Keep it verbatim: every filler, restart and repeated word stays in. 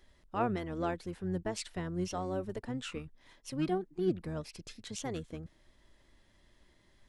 Our men are largely from the best families all over the country, so we don't need girls to teach us anything.